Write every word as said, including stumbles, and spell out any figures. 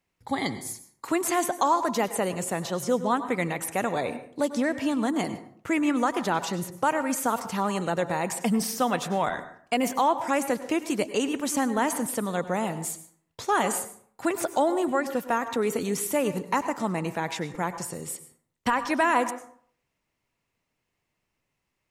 Quince. Quince has all the jet-setting essentials you'll want for your next getaway, like European linen, premium luggage options, buttery soft Italian leather bags, and so much more. And is all priced at fifty to eighty percent less than similar brands. Plus, Quince only works with factories that use safe and ethical manufacturing practices. Pack your bags